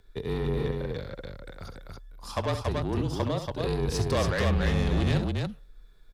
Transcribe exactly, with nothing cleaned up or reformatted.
خبر خبر خبر ستة وأربعين وينر